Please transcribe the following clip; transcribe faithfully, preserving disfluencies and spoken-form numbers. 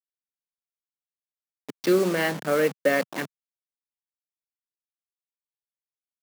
The two men hurried back and